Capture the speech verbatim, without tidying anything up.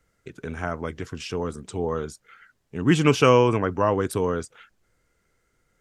and have like different shows and tours and regional shows and like Broadway tours.